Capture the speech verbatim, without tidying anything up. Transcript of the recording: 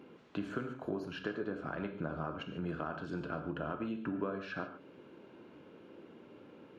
Die fünf großen Städte der Vereinigten Arabischen Emirate sind Abu Dhabi, Dubai, Sharm